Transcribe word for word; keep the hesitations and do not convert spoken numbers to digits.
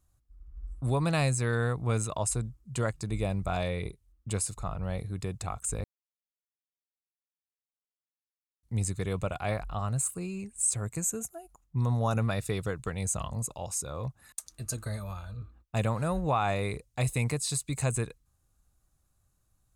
Womanizer was also directed again by Joseph Kahn, who did Toxic music video. But I honestly, Circus is like one of my favorite Britney songs also. It's a great one. I don't know why. I think it's just because it